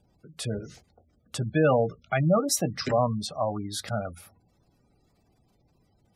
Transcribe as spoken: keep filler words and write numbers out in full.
to to build, I noticed that drums always kind of